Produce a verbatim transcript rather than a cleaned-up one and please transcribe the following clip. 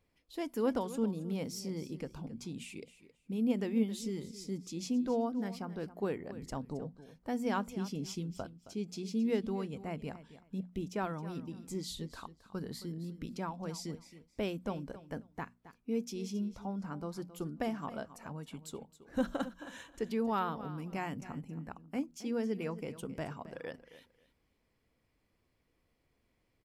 所以紫微斗数里面是一个统计学，明年的运势是吉星多，那相对贵人比较多，但是也要提醒新粉，其实吉星越多也代表你比较容易理智思考，或者是你比较会是被动的等待，因为吉星通常都是准备好了才会去做这句话我们应该很常听到，诶，机会是留给准备好的人。